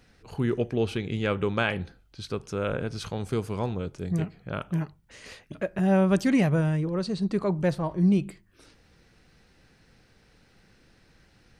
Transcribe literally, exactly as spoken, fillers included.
goede oplossing in jouw domein. Dus dat, uh, het is gewoon veel veranderd, denk ja. ik. Ja. Ja. Uh, wat jullie hebben, Joris, is natuurlijk ook best wel uniek.